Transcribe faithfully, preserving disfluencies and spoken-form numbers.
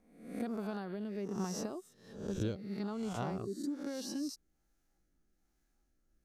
Remember when I renovated myself? But yeah. You can only try uh, with two persons.